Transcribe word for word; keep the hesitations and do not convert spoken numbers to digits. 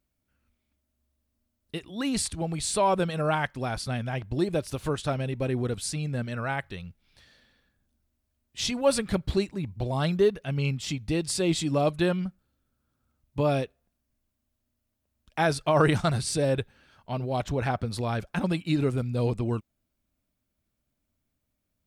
At least when we saw them interact last night, and I believe that's the first time anybody would have seen them interacting, she wasn't completely blinded. I mean, she did say she loved him, but as Ariana said on Watch What Happens Live, I don't think either of them know the word.